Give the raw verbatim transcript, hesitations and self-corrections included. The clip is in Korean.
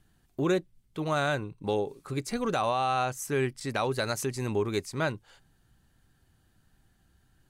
오랫동안 뭐 그게 책으로 나왔을지 나오지 않았을지는 모르겠지만